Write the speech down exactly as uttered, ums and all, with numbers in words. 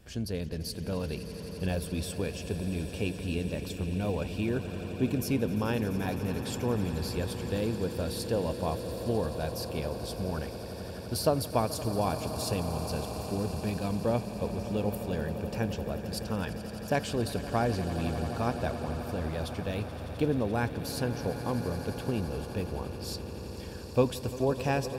and instability, and as we switch to the new K P index from NOAA here, we can see that minor magnetic storminess yesterday with us still up off the floor of that scale this morning. The sunspots to watch are the same ones as before, the big umbra, but with little flaring potential at this time. It's actually surprising we even got that one flare yesterday, given the lack of central umbra between those big ones. Folks, the forecast